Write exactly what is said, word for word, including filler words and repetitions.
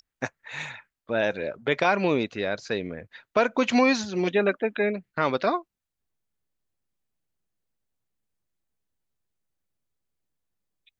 पर बेकार मूवी थी यार सही में। पर कुछ मूवीज मुझे लगता है कि, हाँ बताओ।